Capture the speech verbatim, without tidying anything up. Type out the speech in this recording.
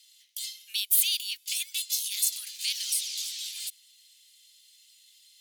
Mitsiri vende guías por menos como un...